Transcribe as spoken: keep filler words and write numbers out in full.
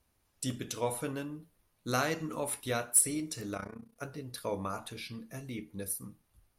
Die Betroffenen leiden oft jahrzehntelang an den traumatischen Erlebnissen.